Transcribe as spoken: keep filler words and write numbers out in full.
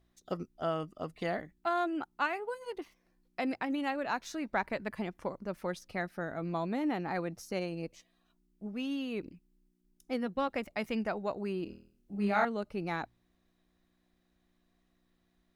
of of, of care? Um, I would, I, I mean, I would actually bracket the kind of for, the forced care for a moment, and I would say we, in the book, I, th- I think that what we we are looking at